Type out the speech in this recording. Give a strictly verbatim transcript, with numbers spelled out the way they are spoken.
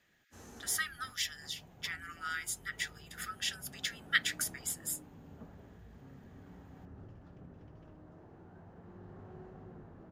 The same notions generalize naturally to functions between metric spaces.